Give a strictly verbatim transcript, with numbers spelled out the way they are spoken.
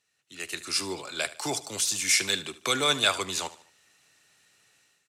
Il y a quelques jours, la Cour constitutionnelle de Pologne a remis en